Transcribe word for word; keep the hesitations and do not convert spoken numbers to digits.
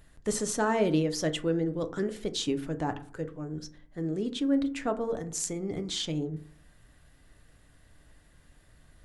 The society of such women will unfit you for that of good ones, and lead you into trouble and sin and shame.